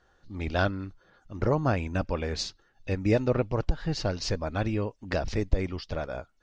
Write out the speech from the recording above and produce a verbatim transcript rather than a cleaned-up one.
Milán, Roma y Nápoles, enviando reportajes al semanario "Gaceta Ilustrada".